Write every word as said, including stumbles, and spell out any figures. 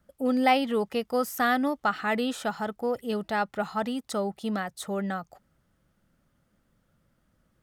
उनलाई रोकेको सानो पाहाडी सहरको एउटा प्रहरी चौकीमा छोड्न खोजियो।